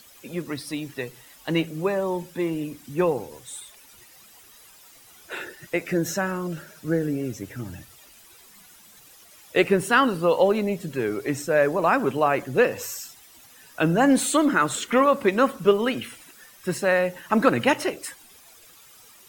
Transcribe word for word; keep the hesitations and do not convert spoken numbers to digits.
You've received it, and it will be yours. It can sound really easy, can't it? It can sound as though all you need to do is say, well, I would like this, and then somehow screw up enough belief to say, I'm going to get it.